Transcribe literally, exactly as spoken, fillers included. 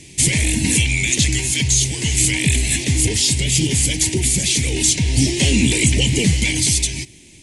Fan, the Magic Effects Swirl Fan. For special effects professionals who only want the best.